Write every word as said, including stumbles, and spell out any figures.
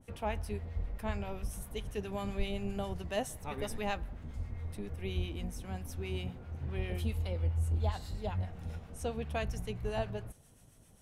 We try to kind of stick to the one we know the best, oh, because really? we have two, three instruments. We we're a few favorites. Yeah, yeah, yeah. So we try to stick to that, but